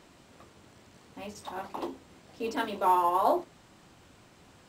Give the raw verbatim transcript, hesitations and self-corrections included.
Nice talking. Can you tell me ball?